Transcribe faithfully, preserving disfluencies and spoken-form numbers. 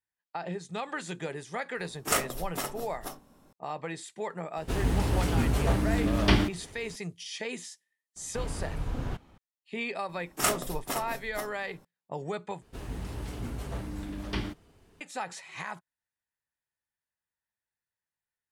Uh, his numbers are good. His record isn't great. He's one and four. Uh, but he's sporting a, a three point one nine E R A. He's facing Chase Silseth. He of uh, like close to a five E R A, a whip of. White Sox have